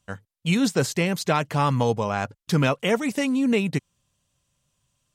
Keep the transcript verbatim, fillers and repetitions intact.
Use the Stamps dot com mobile app to mail everything you need to